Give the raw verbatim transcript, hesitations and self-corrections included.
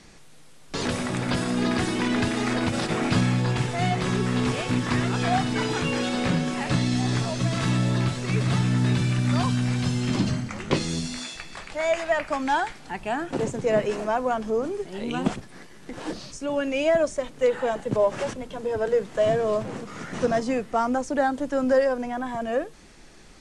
Hej och välkomna. Tackar. Jag presenterar Ingmar, våran hund. Ingmar. Slå er ner och sätt er skönt tillbaka så ni kan behöva luta er och kunna djupandas ordentligt under övningarna här nu.